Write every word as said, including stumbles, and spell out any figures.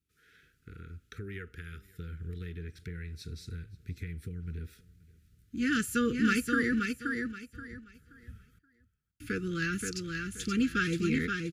uh, career path uh, related experiences that became formative? Yeah, so yeah, my so career, my career, my career, my career, my career for the last for the last twenty-five years.